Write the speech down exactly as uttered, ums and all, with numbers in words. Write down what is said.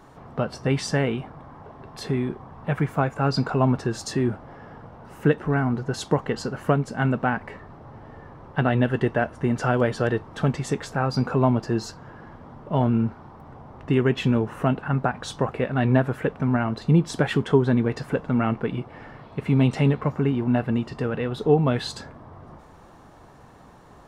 but they say to every five thousand kilometers to flip around the sprockets at the front and the back, and I never did that the entire way, so I did twenty-six thousand kilometers on the original front and back sprocket, and I never flipped them round. You need special tools anyway to flip them round, but you, if you maintain it properly, you'll never need to do it. It was almost